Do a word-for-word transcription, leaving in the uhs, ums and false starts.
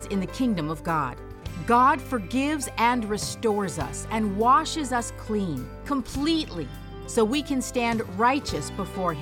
in the kingdom of God. God forgives and restores us and washes us clean, completely, so we can stand righteous before Him.